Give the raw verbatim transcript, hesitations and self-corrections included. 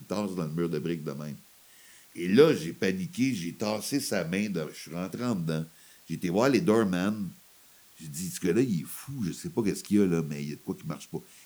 Il tasse dans le mur de briques de même. Et là, j'ai paniqué, j'ai tassé sa main, de... je suis rentré en dedans. J'ai été voir les doorman. J'ai dit, ce gars-là, il est fou, je sais pas qu'est-ce qu'il y a, là, mais il y a de quoi qui marche pas.